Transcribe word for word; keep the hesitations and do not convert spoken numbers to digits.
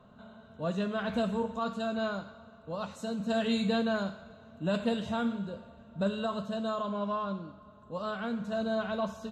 وجمعت فرقتنا وأحسنت عيدنا، لك الحمد. بلغتنا رمضان وأعنتنا على الصيام